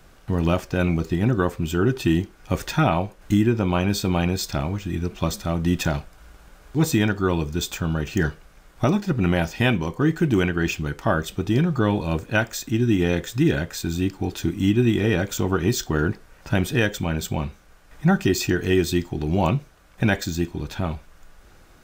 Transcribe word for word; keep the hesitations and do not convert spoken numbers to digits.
We're left then with the integral from zero to t of tau, e to the minus of minus tau, which is e to the plus tau d tau. What's the integral of this term right here? I looked it up in the math handbook, or you could do integration by parts, but the integral of x e to the ax dx is equal to e to the ax over a squared times ax minus one. In our case here, a is equal to one, and x is equal to tau.